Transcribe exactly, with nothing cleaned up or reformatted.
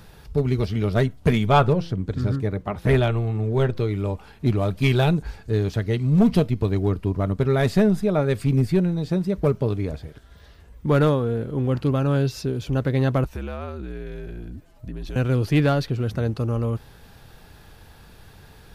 públicos y los hay privados, empresas uh-huh. que reparcelan un huerto y lo y lo alquilan, eh, o sea que hay mucho tipo de huerto urbano, pero la esencia, la definición en esencia, ¿cuál podría ser? Bueno, eh, un huerto urbano es, es una pequeña parcela de dimensiones reducidas que suele estar en torno a los